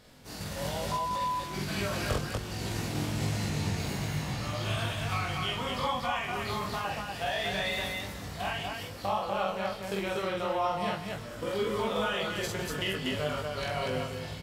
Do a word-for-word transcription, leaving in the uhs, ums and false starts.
Oh, yeah, yeah. So you guys always know why I'm here. But we were going to like, just forget you.